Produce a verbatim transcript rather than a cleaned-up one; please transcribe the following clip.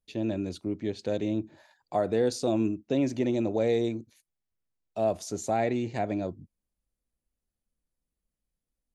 and this group you're studying, are there some things getting in the way of society having a